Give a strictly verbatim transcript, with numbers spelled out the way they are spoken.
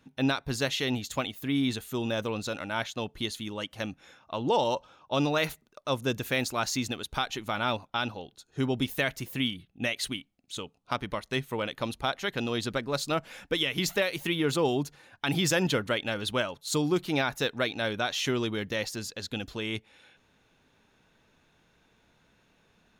in that position. He's twenty-three, he's a full Netherlands international. P S V like him a lot. On the left of the defence last season, it was Patrick van Aanholt, who will be thirty-three next week. So happy birthday for when it comes, Patrick. I know he's a big listener. But yeah, he's thirty-three years old and he's injured right now as well. So looking at it right now, that's surely where Dest is, is going to play.